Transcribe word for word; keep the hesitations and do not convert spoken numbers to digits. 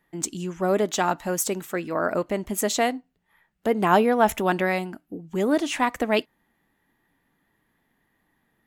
and you wrote a job posting for your open position, but now you're left wondering, will it attract the right?